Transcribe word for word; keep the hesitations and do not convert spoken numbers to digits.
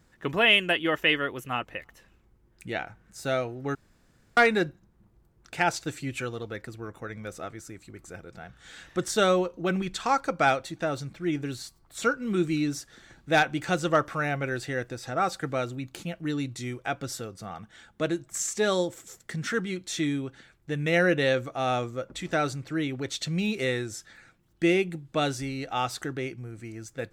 complain that your favorite was not picked. Yeah, so we're trying to cast the future a little bit because we're recording this obviously a few weeks ahead of time. But so when we talk about two thousand three, there's certain movies that because of our parameters here at This Had Oscar Buzz, we can't really do episodes on, but it still f- contribute to the narrative of two thousand three, which to me is big, buzzy Oscar bait movies that